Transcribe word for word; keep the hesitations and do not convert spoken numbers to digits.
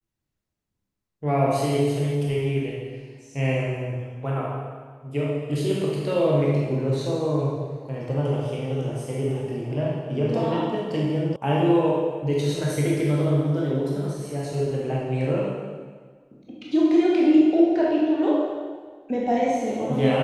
Wow, sí, suena increíble. Em, bueno, yo, yo soy un poquito meticuloso con el tema de los géneros de las series, de las películas, y yo Ya. actualmente estoy viendo algo, de hecho es una serie que no todo el mundo le gusta, no sé si has oído de Black Mirror. Yo creo que vi un capítulo, me parece, o no me